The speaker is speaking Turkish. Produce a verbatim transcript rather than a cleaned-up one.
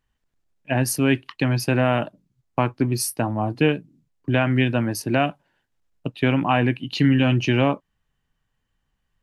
Elsewhere ikide mesela farklı bir sistem vardı. Plan birde mesela atıyorum aylık iki milyon ciro